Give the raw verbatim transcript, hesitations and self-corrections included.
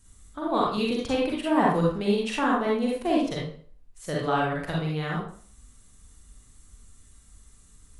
"I want you to take a drive with me and try my new phaeton," said Lyra, coming out.